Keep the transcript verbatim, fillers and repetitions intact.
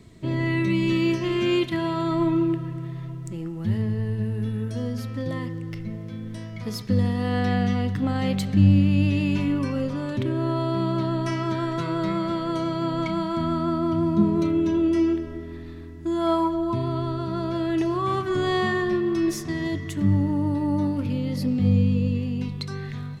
Very down, they were as black as black might be with a dawn. The one of them said to his mate,